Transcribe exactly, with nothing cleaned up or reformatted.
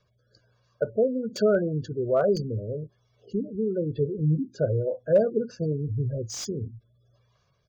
Upon returning to the wise man, he related in detail everything he had seen.